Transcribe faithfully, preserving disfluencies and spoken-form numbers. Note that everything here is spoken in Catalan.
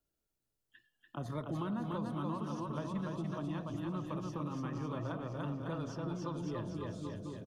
Es recomana que els menors vagin acompanyats d'una persona major d'edat en cadascun dels viatges.